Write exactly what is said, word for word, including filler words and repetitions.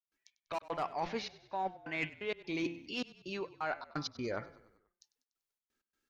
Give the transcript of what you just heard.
Call the official component directly if you are unsure.